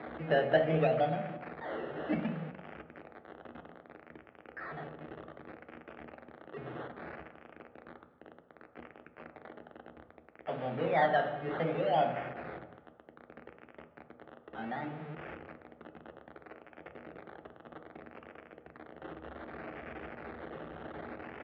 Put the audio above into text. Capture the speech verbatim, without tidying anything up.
तक नहीं जाता ना। अब हो गए याद, आप सही गए आप आना